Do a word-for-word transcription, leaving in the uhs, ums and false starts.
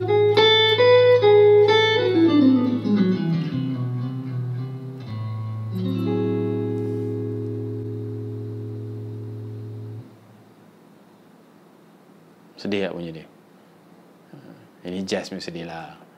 Sedih tak bunyi dia? Ini jazz punya sedih lah.